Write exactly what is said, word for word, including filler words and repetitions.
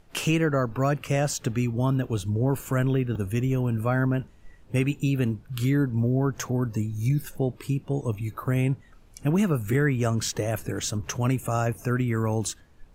catered our broadcast to be one that was more friendly to the video environment, maybe even geared more toward the youthful people of Ukraine. And we have a very young staff there, some twenty-five, thirty-year-olds